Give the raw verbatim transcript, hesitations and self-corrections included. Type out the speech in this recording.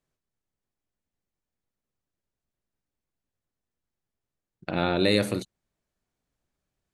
آه ليا في